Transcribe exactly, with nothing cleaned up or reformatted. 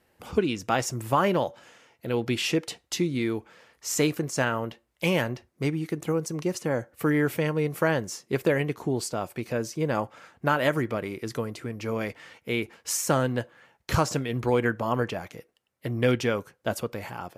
hoodies, buy some vinyl, and it will be shipped to you safe and sound. And maybe you can throw in some gifts there for your family and friends if they're into cool stuff, because, you know, not everybody is going to enjoy a Sun custom embroidered bomber jacket. And no joke, that's what they have.